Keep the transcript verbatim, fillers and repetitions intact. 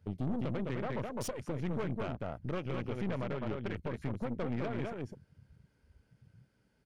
El quinientos veinte gramos, seis con cincuenta. Rollo de cocina Marolio, tres por cincuenta unidades.